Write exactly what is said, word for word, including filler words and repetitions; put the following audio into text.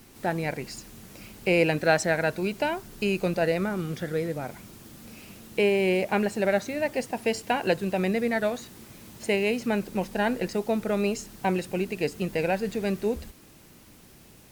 tenia risc. Eh, L'entrada serà gratuïta i comptarem amb un servei de barra. Eh, amb la celebració d'aquesta festa, l'Ajuntament de Vinaròs segueix mostrant el seu compromís amb les polítiques integrals de joventut